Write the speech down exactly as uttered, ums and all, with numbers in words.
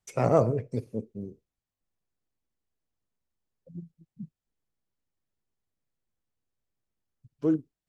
sabe? Pois